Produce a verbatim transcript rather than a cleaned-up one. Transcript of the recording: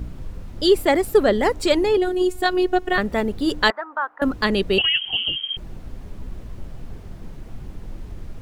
ఈ సరస్సు వల్ల చెన్నైలోని సమీప ప్రాంతానికి అదంబాక్కం అనే పేరు